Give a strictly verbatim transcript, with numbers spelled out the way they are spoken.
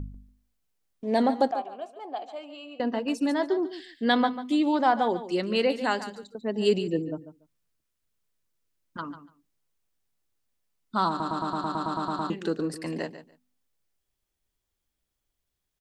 नमक बता रही हूँ ना इसमें न शायद ये रीज़न था कि इसमें ना तुम नमक की वो ज़्यादा होती है, मेरे ख्याल से तो उसका शायद ये रीज़न था। हाँ। हाँ, तो तुम इसके अंदर।